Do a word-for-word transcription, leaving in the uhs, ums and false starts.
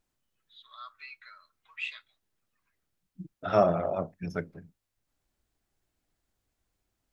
हाँ, आप कह सकते हैं।